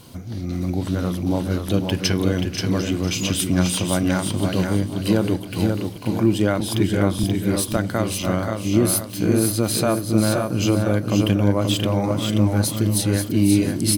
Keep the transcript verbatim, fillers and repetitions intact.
Główne rozmowy dotyczyły możliwości sfinansowania budowy wiaduktu. Konkluzja tych rozmów jest taka, że jest zasadne, żeby kontynuować tą inwestycję i